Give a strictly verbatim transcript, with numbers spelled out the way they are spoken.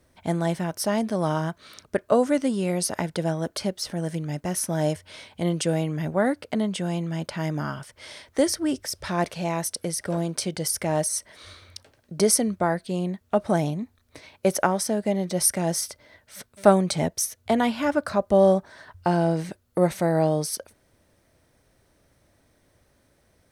and life outside the law, but over the years, I've developed tips for living my best life and enjoying my work and enjoying my time off. This week's podcast is going to discuss disembarking a plane. It's also going to discuss f- phone tips, and I have a couple of referrals